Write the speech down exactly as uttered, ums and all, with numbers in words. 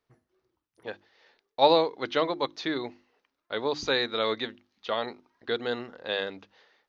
Yeah. Although with Jungle Book two, I will say that I will give John Goodman and